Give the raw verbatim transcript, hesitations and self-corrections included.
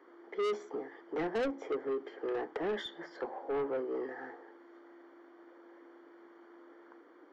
Песня «Давайте выпьем, Наташа, сухого вина».